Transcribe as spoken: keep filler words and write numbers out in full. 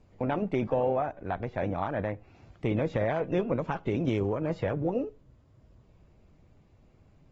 Con nấm trico á, là cái sợi nhỏ này đây, thì nó sẽ, nếu mà nó phát triển nhiều á, nó sẽ quấn